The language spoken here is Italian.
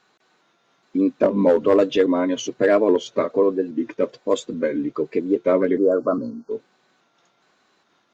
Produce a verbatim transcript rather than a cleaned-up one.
In tal modo la Germania superava l'ostacolo del diktat post-bellico che vietava il riarmamento.